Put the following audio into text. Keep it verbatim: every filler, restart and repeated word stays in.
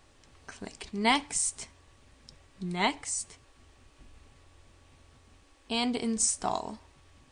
Click Next, Next, and Install.